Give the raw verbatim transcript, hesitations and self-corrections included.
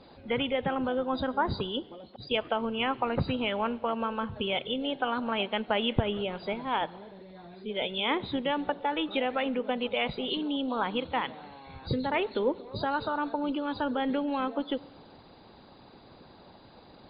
Dari data lembaga konservasi, setiap tahunnya koleksi hewan pemamah biak ini telah melahirkan bayi-bayi yang sehat. Setidaknya, sudah empat kali jerapah indukan di T S I ini melahirkan. Sementara itu, salah seorang pengunjung asal Bandung mengaku cukup